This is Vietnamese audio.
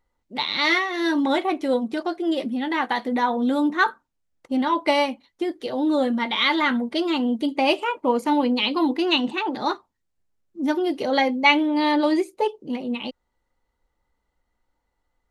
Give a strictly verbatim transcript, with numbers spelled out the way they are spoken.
đã mới ra trường chưa có kinh nghiệm thì nó đào tạo từ đầu lương thấp thì nó ok. Chứ kiểu người mà đã làm một cái ngành kinh tế khác rồi xong rồi nhảy qua một cái ngành khác nữa, giống như kiểu là đang ờ, logistics lại nhảy